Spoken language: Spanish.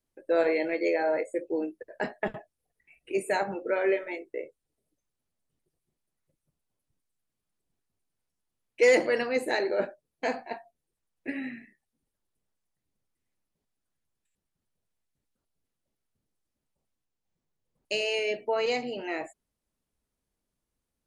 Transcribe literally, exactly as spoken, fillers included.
Todavía no he llegado a ese punto. Quizás, muy probablemente. Que después no me salgo. Eh, voy al gimnasio.